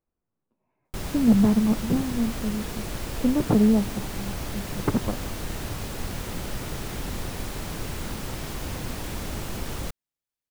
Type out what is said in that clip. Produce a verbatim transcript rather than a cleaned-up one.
Sin embargo, nuevamente dijo que no podía sostener esta propuesta.